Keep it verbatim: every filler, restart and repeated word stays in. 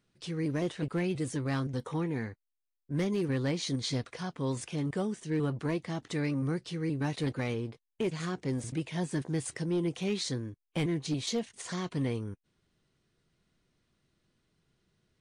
Mercury retrograde is around the corner. Many relationship couples can go through a breakup during Mercury retrograde. It happens because of miscommunication, energy shifts happening.